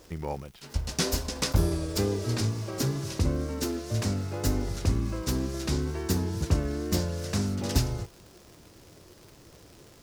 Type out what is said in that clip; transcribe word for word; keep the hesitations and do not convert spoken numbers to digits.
moment.